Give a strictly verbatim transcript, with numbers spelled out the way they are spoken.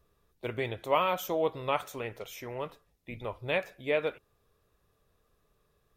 Der binne twa soarten nachtflinters sjoend dy't noch net earder yn de oan binne.